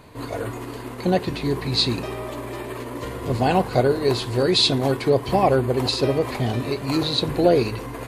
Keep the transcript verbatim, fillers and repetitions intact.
cutter connected to your P C. A vinyl cutter is very similar to a plotter, but instead of a pen, it uses a blade